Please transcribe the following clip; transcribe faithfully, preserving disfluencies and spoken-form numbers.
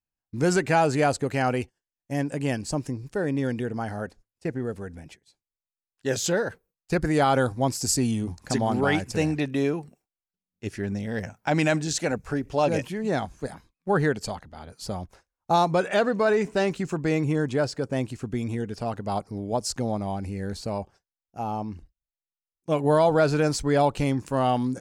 Visit Kosciuszko County. And again, something very near and dear to my heart, Tippy River Adventures. Yes, sir. Tippy the Otter wants to see you. Come on by. It's a great thing to do if you're in the area. I mean, I'm just going to pre-plug it. Yeah, yeah. We're here to talk about it. So, uh, but everybody, thank you for being here. Jessica, thank you for being here to talk about what's going on here. So, um, look, we're all residents. We all came from